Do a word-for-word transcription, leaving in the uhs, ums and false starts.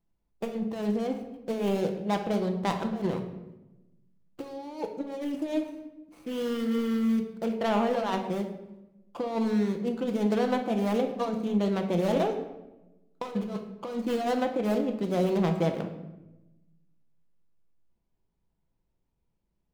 Entonces, eh, la pregunta, bueno, tú me dices si el trabajo lo haces con, incluyendo los materiales o sin los materiales, o yo consigo los materiales y tú ya vienes a hacerlo.